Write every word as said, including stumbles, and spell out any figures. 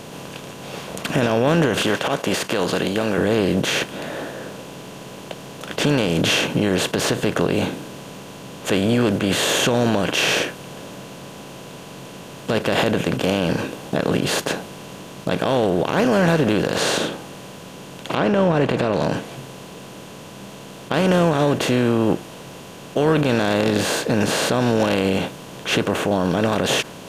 And I wonder if you're taught these skills at a younger age, teenage years specifically, that you would be so much like ahead of the game, at least. Like, oh, I learned how to do this. I know how to take out a loan. I know how to organize in some way, shape, or form. I know how to